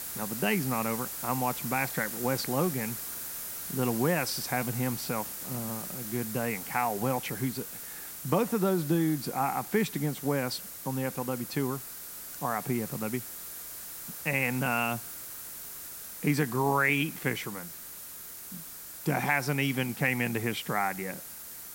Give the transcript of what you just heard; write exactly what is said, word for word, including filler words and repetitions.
Now the day's not over. I'm watching Bass Track for Wes Logan. Little Wes is having himself uh, a good day, and Kyle Welcher, who's a, both of those dudes. I, I fished against Wes on the F L W tour, R I P F L W, and uh, he's a great fisherman that hasn't even came into his stride yet.